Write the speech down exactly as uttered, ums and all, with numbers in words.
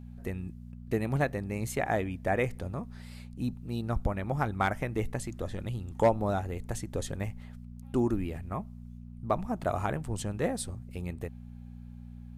ten, tenemos la tendencia a evitar esto, ¿no? Y, y nos ponemos al margen de estas situaciones incómodas, de estas situaciones turbias, ¿no? Vamos a trabajar en función de eso, en entender